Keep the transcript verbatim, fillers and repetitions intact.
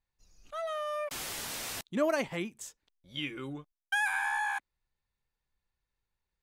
Hello. You know what I hate? You.